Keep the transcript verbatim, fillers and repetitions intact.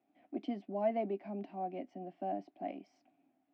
which is why they become targets in the first place.